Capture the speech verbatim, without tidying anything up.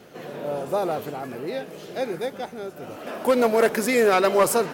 ضالة في العملية، هذا ذاك احنا كنا مركزين على مواصلة